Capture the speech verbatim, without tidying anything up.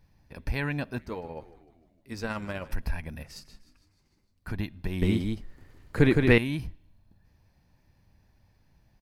Appearing at the door is our male protagonist. Could it be? be? Could it Could be? It be?